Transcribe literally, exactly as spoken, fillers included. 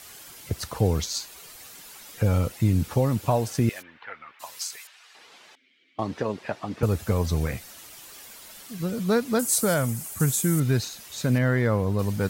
its course uh, in foreign policy and internal policy until until it goes away. Let, let's um, pursue this scenario a little bit.